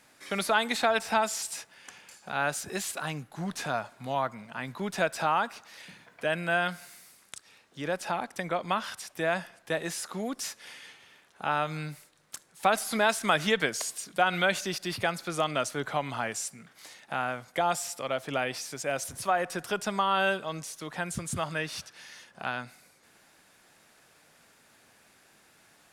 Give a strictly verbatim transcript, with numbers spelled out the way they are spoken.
Schön, dass du eingeschaltet hast. Es ist ein guter Morgen, ein guter Tag, denn äh, jeder Tag, den Gott macht, der, der ist gut. Ähm, falls du zum ersten Mal hier bist, dann möchte ich dich ganz besonders willkommen heißen. Äh, Gast oder vielleicht das erste, zweite, dritte Mal und du kennst uns noch nicht. Äh,